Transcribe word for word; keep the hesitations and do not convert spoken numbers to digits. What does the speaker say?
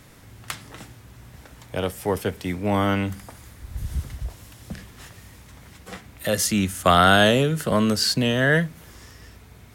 Got a four fifty-one. S E five on the snare.